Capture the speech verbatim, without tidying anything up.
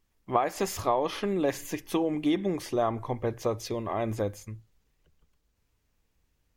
Weißes Rauschen lässt sich zur Umgebungslärmkompensation einsetzen.